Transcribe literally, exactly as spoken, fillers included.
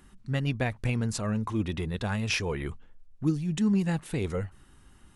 Many back payments are included in it, I assure you. Will you do me that favor?